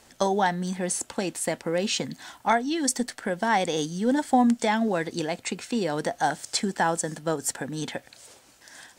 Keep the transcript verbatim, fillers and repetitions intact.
zero point zero one meters plate separation are used to provide a uniform downward electric field of two thousand volts per meter.